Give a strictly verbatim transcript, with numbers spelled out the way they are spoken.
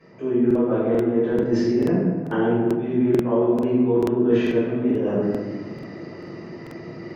to Europe again later this year, and we will probably go to Russia together.